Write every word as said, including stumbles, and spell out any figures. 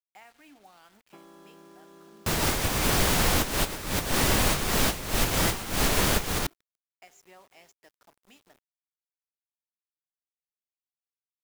Everyone can make them as well as the commitment.